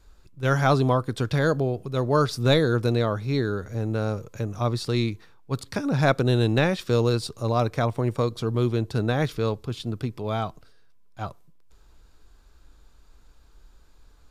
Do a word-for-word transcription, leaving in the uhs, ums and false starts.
their housing markets are terrible. They're worse there than they are here. And, uh, and obviously what's kind of happening in Nashville is a lot of California folks are moving to Nashville, pushing the people out, out.